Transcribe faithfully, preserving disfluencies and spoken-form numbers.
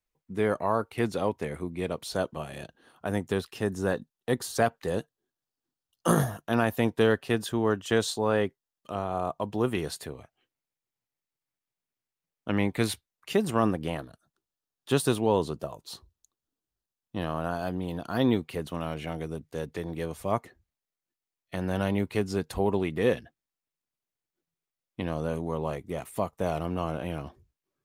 There are kids out there who get upset by it. I think there's kids that accept it, and I think there are kids who are just, like, uh, oblivious to it. I mean, 'cause kids run the gamut just as well as adults. You know, and I I mean, I knew kids when I was younger that that didn't give a fuck, and then I knew kids that totally did. You know, that were like, "Yeah, fuck that, I'm not" you know?